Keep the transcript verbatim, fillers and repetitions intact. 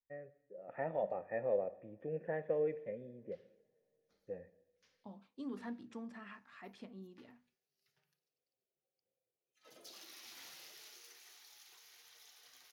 嗯，呃还好吧，还好吧，比中餐稍微便宜一点。对，哦，印度餐比中餐还还便宜一点。